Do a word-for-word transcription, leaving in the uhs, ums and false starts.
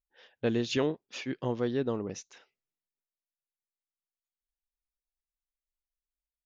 La Légion fut envoyée dans l'Ouest.